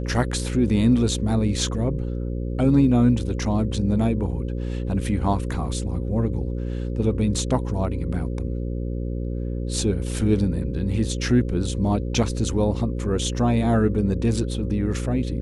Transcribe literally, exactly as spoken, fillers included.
Tracks through the endless mallee scrub, only known to the tribes in the neighbourhood and a few half-castes like Warrigal that have been stock riding about them. Sir Ferdinand and his troopers might just as well hunt for a stray Arab in the deserts of the Euphrates.